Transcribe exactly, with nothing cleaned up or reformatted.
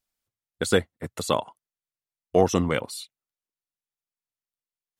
Ja se, että saa. Orson Welles.